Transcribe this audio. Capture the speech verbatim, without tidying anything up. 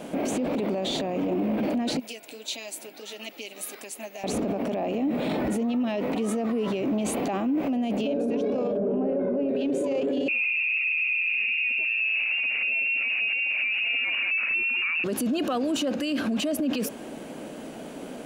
Всех приглашаем. Наши детки участвуют уже на первенстве Краснодарского края, занимают призовые места. Мы надеемся, что мы выбьемся и... В эти дни получат и участники